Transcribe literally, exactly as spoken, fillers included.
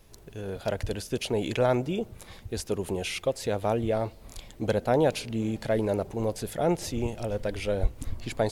charakterystycznej Irlandii. Jest to również Szkocja, Walia, Bretania, czyli kraina na północy Francji, ale także hiszpańska